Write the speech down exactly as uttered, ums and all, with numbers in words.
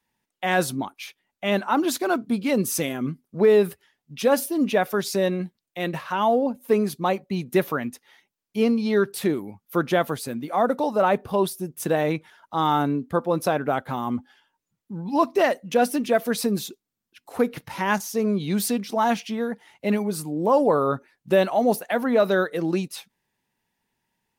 as much. And I'm just going to begin, Sam, with Justin Jefferson and how things might be different in year two for Jefferson. The article that I posted today on purple insider dot com looked at Justin Jefferson's quick passing usage last year, and it was lower than almost every other elite